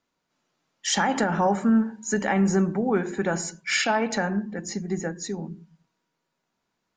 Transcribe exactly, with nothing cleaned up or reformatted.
Scheiterhaufen sind ein Symbol für das Scheitern der Zivilisation.